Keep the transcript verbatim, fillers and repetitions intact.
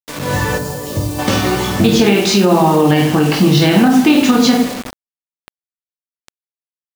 Biće reči o lepoj književnosti, čuće